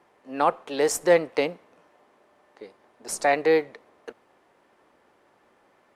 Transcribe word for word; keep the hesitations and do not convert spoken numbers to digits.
not less than ten. Okay. The standard